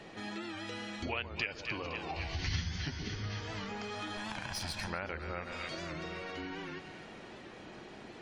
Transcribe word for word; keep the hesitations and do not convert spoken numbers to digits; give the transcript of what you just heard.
One death blow. This is dramatic, huh?